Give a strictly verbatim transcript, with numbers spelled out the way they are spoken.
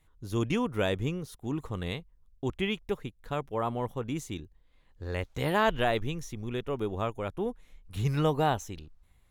যদিও ড্ৰাইভিং স্কুলখনে অতিৰিক্ত শিক্ষাৰ পৰামৰ্শ দিছিল, লেতেৰা ড্ৰাইভিং চিমুলেটৰ ব্যৱহাৰ কৰাটো ঘিণ লগা আছিল।